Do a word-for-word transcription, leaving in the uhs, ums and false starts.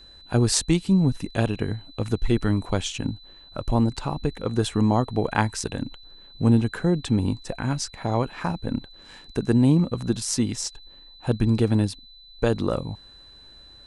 I was speaking with the editor of the paper in question upon the topic of this remarkable accident when it occurred to me to ask how it happened that the name of the deceased had been given as Bedloe.